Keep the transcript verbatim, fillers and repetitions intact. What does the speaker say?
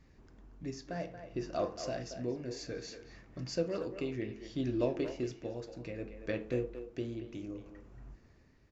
Despite his outsized bonuses, on several occasions he lobbied his boss to get A better pay deal.